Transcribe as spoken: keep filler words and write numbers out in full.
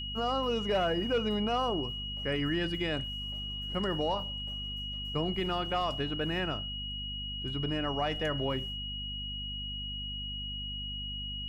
No, this guy, he doesn't even know. Okay, here he is again. Come here, boy. Don't get knocked off. There's a banana. There's a banana right there, boy.